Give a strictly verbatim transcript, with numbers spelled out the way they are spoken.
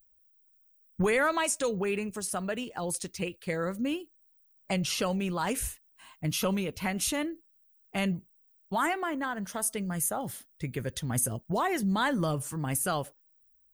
Where am I still waiting for somebody else to take care of me and show me life and show me attention? And why am I not entrusting myself to give it to myself? Why is my love for myself